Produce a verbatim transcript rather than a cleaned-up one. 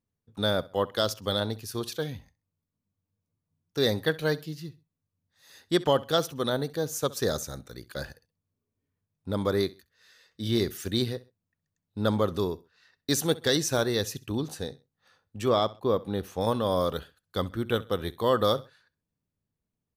اپنا پوڈکاسٹ بنانے کی سوچ رہے ہیں تو اینکر ٹرائی کیجیے۔ یہ پوڈکاسٹ بنانے کا سب سے آسان طریقہ ہے۔ نمبر ایک، یہ فری ہے۔ نمبر دو، اس میں کئی سارے ایسے ٹولز ہیں جو آپ کو اپنے فون اور کمپیوٹر پر ریکارڈ اور